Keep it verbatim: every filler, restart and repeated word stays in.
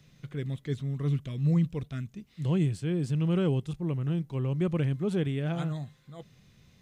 Creemos que es un resultado muy importante. No, y ese, ese número de votos, por lo menos en Colombia, por ejemplo, sería... Ah, no, no.